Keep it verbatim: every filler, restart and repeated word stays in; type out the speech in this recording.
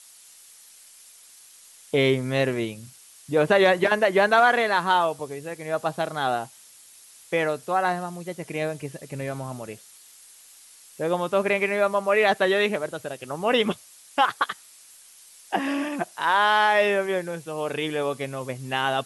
Ey, Mervin. Yo, o sea, yo, yo, anda- yo andaba relajado porque yo sabía que no iba a pasar nada. Pero todas las demás muchachas creían que, que no íbamos a morir. Entonces, como todos creían que no íbamos a morir, hasta yo dije, ¿verdad? ¿Será que no morimos? Ay, Dios mío, no, eso es horrible porque no ves nada.